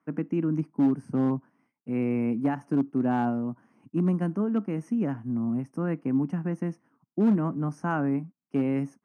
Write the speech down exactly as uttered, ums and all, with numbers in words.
repetir un discurso eh, ya estructurado. Y me encantó lo que decías, ¿no? Esto de que muchas veces uno no sabe qué es